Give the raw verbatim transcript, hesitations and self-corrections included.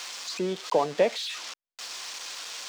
see context.